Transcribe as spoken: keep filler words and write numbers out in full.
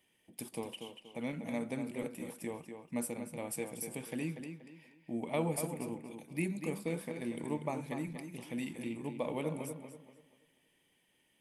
بتختار. تمام، انا قدامي دلوقتي اختيار، مثلا لو هسافر اسافر الخليج و- او هسافر اوروبا. ليه ممكن اختار الخ- اوروبا عن الخليج؟ الخليج اوروبا اولا،